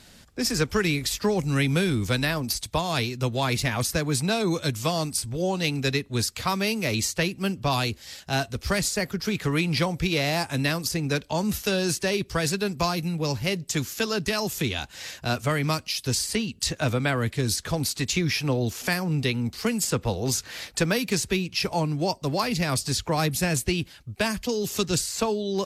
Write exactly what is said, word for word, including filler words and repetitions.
This is a pretty extraordinary move announced by the White House. There was no advance warning that it was coming. A statement by uh, the press secretary, Karine Jean-Pierre, announcing that on Thursday, President Biden will head to Philadelphia, uh, very much the seat of America's constitutional founding principles, to make a speech on what the White House describes as the battle for the soul